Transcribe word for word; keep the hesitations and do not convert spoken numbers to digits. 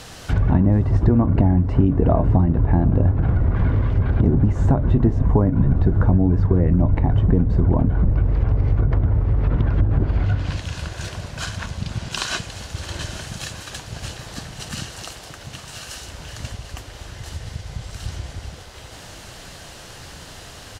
I know it is still not guaranteed that I'll find a panda. It will be such a disappointment to have come all this way and not catch a glimpse of one.